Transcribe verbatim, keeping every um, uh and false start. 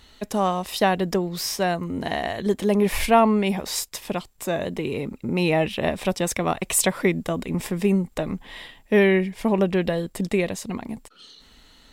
Jag tar fjärde dosen eh, lite längre fram i höst för att eh, det är mer eh, för att jag ska vara extra skyddad inför vintern. Hur förhåller du dig till det resonemanget?